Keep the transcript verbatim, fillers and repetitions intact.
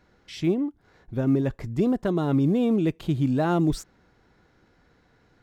שים, והמלכדים את המאמינים לקהילה מוסלמית.